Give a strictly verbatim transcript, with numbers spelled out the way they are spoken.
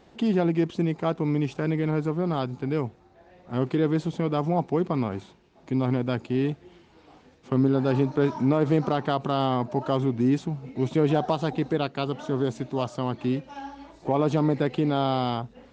Aqui, já liguei pro sindicato, pro ministério, ninguém não resolveu nada, entendeu? Aí eu queria ver se o senhor dava um apoio pra nós. Que nós não é daqui. Família da gente, nós vem pra cá pra, por causa disso. O senhor já passa aqui pela casa pro senhor ver a situação aqui. Com o alojamento aqui na,